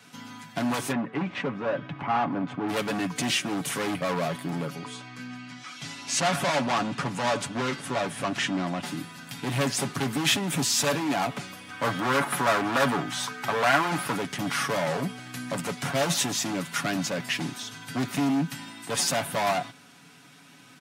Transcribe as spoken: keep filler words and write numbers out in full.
And within each of the departments, we have an additional three hierarchical levels. Sapphire One provides workflow functionality. It has the provision for setting up of workflow levels, allowing for the control of the processing of transactions within the Sapphire